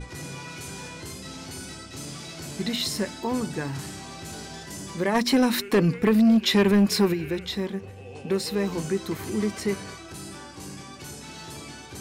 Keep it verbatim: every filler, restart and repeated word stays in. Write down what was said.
Když se Olga vrátila v ten první červencový večer do svého bytu v ulici,